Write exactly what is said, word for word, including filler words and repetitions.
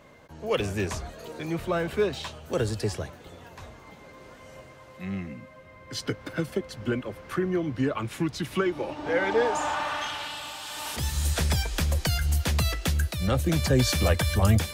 What is this? The new flying fish. What does it taste like? Mmm. It's the perfect blend of premium beer and fruity flavor. There it is. Nothing tastes like flying fish.